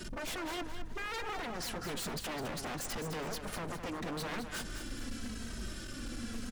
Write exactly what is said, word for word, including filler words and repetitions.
We shall have marvelous vacations during those last ten days before the thing comes out.